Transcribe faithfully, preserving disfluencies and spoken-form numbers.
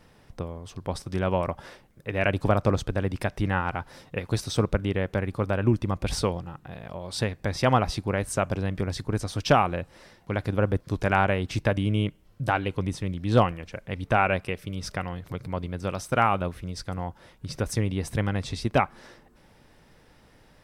sul posto di lavoro ed era ricoverato all'ospedale di Cattinara. Eh, questo solo per dire, per ricordare l'ultima persona. Eh, o se pensiamo alla sicurezza, per esempio la sicurezza sociale, quella che dovrebbe tutelare i cittadini dalle condizioni di bisogno, cioè evitare che finiscano in qualche modo in mezzo alla strada o finiscano in situazioni di estrema necessità.